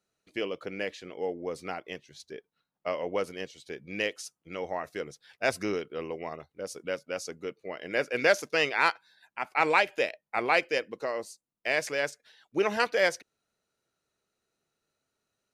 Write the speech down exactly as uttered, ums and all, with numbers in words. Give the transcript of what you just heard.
feel a connection or was not interested uh, or wasn't interested. Next, no hard feelings. That's good, uh, Lawana. That's a, that's that's a good point. And that's and that's the thing. I I, I like that. I like that because Ashley asked. We don't have to ask